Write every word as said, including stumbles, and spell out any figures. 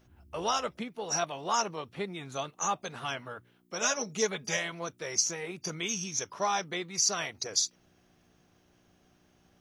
A lot of people have a lot of opinions on Oppenheimer, but I don't give a damn what they say. To me, he's a crybaby scientist.